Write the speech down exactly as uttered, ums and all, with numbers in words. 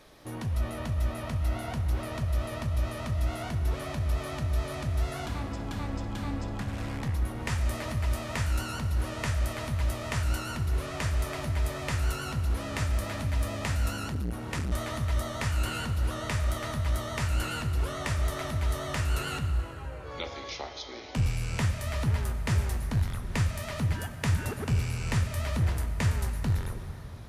Nothing shocks me.